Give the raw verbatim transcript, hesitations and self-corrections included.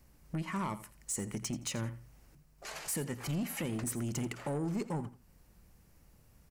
"We have," said the teacher. So the three friends laid out all the